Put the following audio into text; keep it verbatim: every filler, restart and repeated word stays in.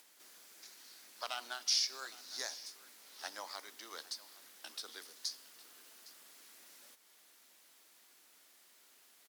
But I'm not sure yet I know how to do it and to live it.